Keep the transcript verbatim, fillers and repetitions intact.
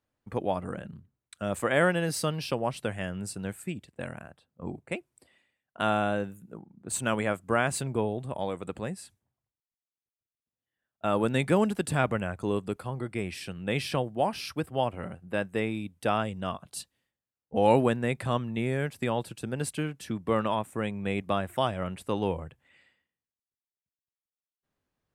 and put water in. Uh, for Aaron and his sons shall wash their hands and their feet thereat. Okay. Uh, so now we have brass and gold all over the place. Uh, when they go into the tabernacle of the congregation, they shall wash with water, that they die not. Or when they come near to the altar to minister, to burn offering made by fire unto the Lord.